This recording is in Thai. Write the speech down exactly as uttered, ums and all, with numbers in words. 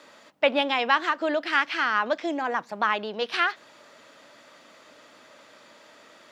เป็นยังไงบ้างคะคุณลูกค้าขาเมื่อคืนนอนหลับสบายดีไหมคะ